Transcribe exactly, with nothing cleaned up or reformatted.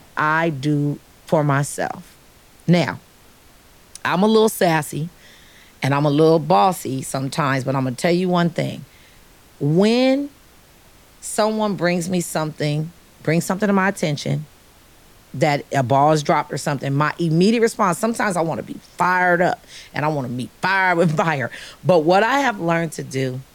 I do for myself. Now, I'm a little sassy and I'm a little bossy sometimes, but I'm going to tell you one thing. When someone brings me something, brings something to my attention, that a ball is dropped or something, my immediate response, sometimes I want to be fired up and I want to be fired with fire. But what I have learned to do